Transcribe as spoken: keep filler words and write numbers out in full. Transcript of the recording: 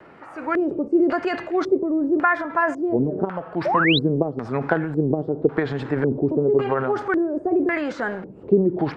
Sigurisht, po cili do t'jetë kushti për Lulzim Bashën pas vjetër? Po nuk ka më kusht për Lulzim Bashën, se nuk ka Lulzim Bashën të peshën që t'i vim kushtin e për të bërë. Po si kemi kusht për Sali Berishën? Kemi kusht